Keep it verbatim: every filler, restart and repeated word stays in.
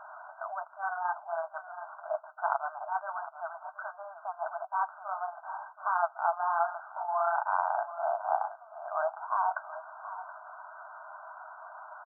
within that was a, it's a problem. In other words, there was a provision that would actually have allowed for uh, the, uh, or a tax